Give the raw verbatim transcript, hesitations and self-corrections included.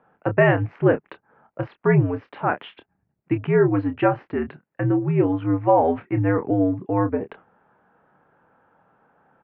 A band slipped, a spring was touched, the gear was adjusted, and the wheels revolve in their old orbit.